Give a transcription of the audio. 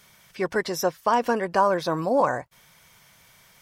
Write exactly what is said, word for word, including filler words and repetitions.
For your purchase of five hundred dollars or more,